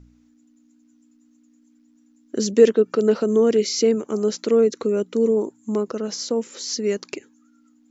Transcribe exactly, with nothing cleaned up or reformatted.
сбер как на хоноре семь а настроить клавиатуру макросов светке